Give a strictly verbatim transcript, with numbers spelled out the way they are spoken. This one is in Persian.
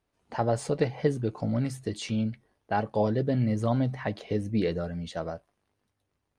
توسط حزب کمونیست چین در قالب نظام تک حزبی اداره میشود.